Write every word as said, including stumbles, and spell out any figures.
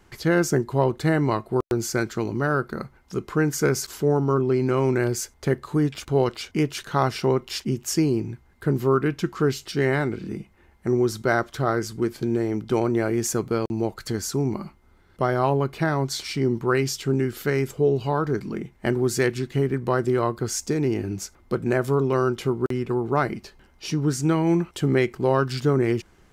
Cortez and Cuauhtemoc were in Central America. The princess formerly known as Tecuichpoch-Ichcachochitzin converted to Christianity and was baptized with the name Doña Isabel Moctezuma. By all accounts, she embraced her new faith wholeheartedly and was educated by the Augustinians, but never learned to read or write. She was known to make large donations